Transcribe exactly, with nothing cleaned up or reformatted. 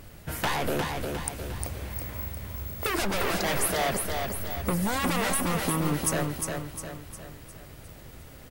Friday. Think about what I've said. The very last thing you need to